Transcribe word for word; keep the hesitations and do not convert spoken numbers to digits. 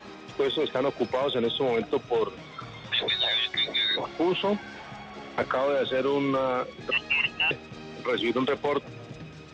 puestos están ocupados en este momento por uso. Acabo de hacer una recibir un reporte